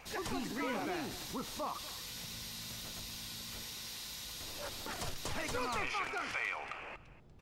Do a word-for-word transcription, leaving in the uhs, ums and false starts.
We're fucked. Take him out. Mission failed.